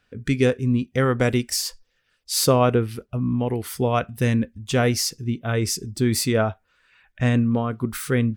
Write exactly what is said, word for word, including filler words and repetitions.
bigger in the aerobatics side of a model flight than Jace the Ace Ducia and my good friend